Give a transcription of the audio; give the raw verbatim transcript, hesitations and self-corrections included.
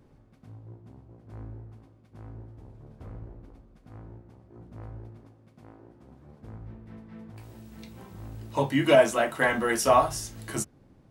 Hope you guys like cranberry sauce, 'cause